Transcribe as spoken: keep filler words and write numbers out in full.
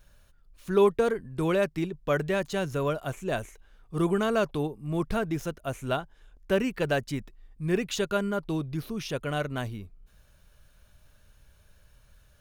Floater डोळ्यातील पडद्याच्या जवळ असल्यास, रुग्णाला तो मोठा दिसत असला तरी कदाचित निरीक्षकांना तो दिसू शकणार नाही.